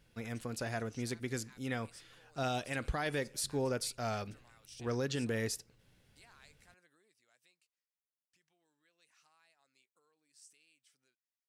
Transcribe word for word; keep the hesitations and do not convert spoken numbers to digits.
influence I had with music, because, you know, uh, in a private school that's um, religion based. Yeah, I kind of agree with you. I think people were really high on the early stage for the